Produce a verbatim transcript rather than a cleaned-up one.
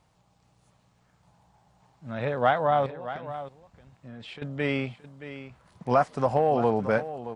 And I hit it right where I was, right where I was looking, and it should be, should be left of the hole a little bit.